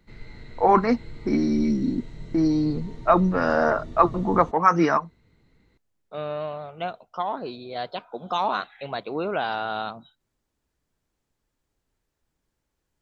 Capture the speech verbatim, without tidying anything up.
ôn ấy, thì thì ông ờ, ông có gặp khó khăn gì không? Ờ, nếu có thì à, chắc cũng có á, nhưng mà chủ yếu là